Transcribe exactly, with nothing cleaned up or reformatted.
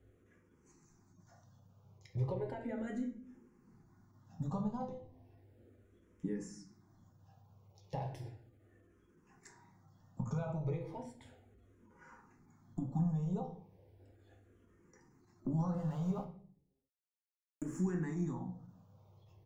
Vikombe ngapi ya maji? Vikombe ngapi? Yes. Tatu. Ukula hapo breakfast. Ukunywe hiyo. Uoge na hiyo. Ufue na hiyo.